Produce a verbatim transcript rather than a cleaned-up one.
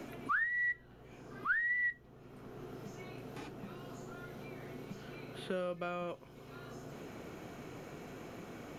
So about